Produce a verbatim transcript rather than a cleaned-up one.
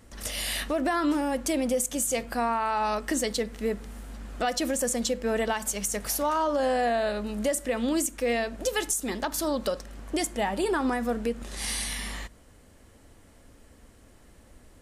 Vorbeam teme deschise ca când să începi, la ce vârstă să începi o relație sexuală, despre muzică, divertisment, absolut tot. Despre Arina am mai vorbit.